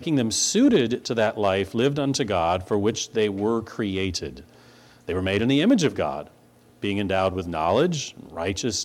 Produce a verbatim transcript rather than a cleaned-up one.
making them suited to that life lived unto God for which they were created. They were made in the image of God, being endowed with knowledge, righteous